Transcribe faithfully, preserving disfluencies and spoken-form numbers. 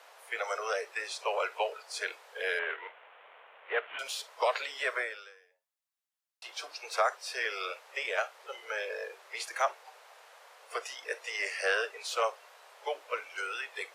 finder man ud af, at det står alvorligt til. Øh, jeg synes godt lige, jeg vil sige tusind tak til D R, som øh, viste kamp, fordi at de havde en så god og lødig dækning.